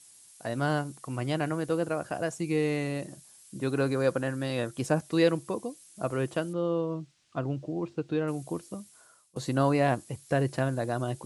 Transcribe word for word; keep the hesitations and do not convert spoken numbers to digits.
Además, con mañana no me toca trabajar, así que yo creo que voy a ponerme quizás a estudiar un poco, aprovechando algún curso, estudiar algún curso, o si no voy a estar echado en la cama